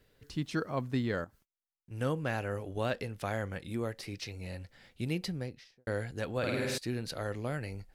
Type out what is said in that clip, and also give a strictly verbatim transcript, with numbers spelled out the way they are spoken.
Teacher of the Year. No matter what environment you are teaching in, you need to make sure that what your students are learning